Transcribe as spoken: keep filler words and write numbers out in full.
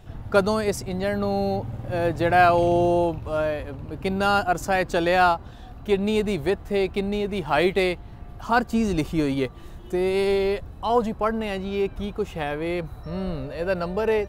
कदों इस इंजन नूं जिहड़ा वो किन्ना अरसा है चलिया, किन्नी इहदी विथ है, किन्नी इहदी हाइट है, हर चीज़ लिखी हुई है। तो आओ जी पढ़ने हैं जी ये की कुछ है वे। इहदा नंबर है